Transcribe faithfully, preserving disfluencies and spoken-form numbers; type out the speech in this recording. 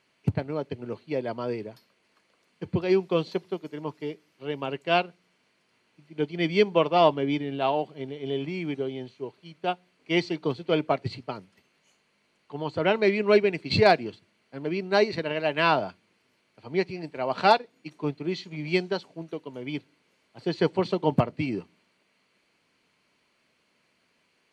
esta nueva tecnología de la madera, es porque hay un concepto que tenemos que remarcar, y lo tiene bien bordado Mevir en, la, en, en el libro y en su hojita, que es el concepto del participante. Como sabrán, en Mevir no hay beneficiarios. En Mevir nadie se le regala nada. Las familias tienen que trabajar y construir sus viviendas junto con Mevir, hacer ese esfuerzo compartido.